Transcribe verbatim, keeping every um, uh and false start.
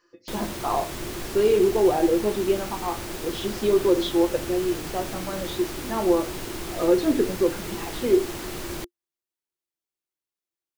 是很高，所以如果我要留在这边的话，我实习又做的是我本专业营销相关的事情，那我呃正式工作肯定还是